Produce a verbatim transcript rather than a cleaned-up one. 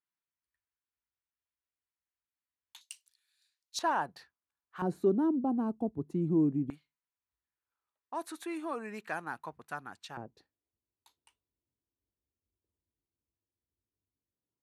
Chad ha so na mba na-akọpụta ihe oriri? Ọtụtụ ihe oriri ka a na-akọpụta na Chad.